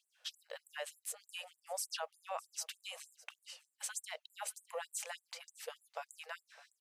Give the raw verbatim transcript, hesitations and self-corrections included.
in drei Sätzen gegen Most Jabeur aus Tunesien durch. Es ist der erste Grand Slam-Titel für Rybakina,